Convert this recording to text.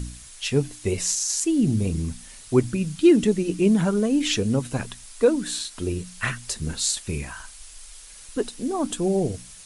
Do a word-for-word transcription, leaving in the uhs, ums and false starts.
Much of this seeming would be due to the inhalation of that ghostly atmosphere. But not all.